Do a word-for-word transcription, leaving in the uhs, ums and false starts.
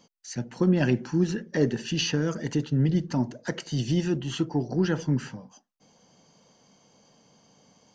Sa première épouse, Ede Fischer, était une militante active du Secours rouge à Francfort.